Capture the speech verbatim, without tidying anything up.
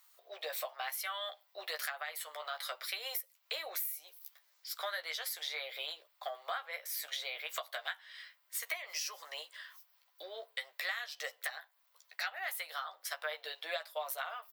ou de formation ou de travail sur mon entreprise. Et aussi, ce qu'on a déjà suggéré, qu'on m'avait suggéré fortement, c'était une journée ou une plage de temps, quand même assez grande, ça peut être de deux à trois heures,